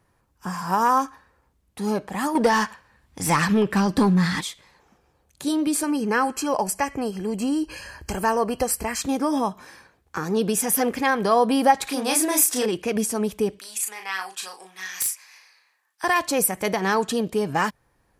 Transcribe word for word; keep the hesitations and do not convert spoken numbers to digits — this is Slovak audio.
Aha, to je pravda, zahmkal Tomáš. Kým by som ich naučil ostatných ľudí, trvalo by to strašne dlho. Ani by sa sem k nám do obývačky nezmestili, keby som ich tie písme naučil u nás. Radšej sa teda naučím tie va...